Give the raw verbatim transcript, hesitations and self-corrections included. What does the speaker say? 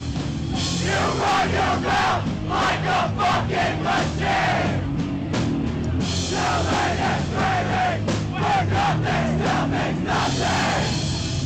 You run your mouth like a fucking machine. Killing and screaming, where nothing still means nothing.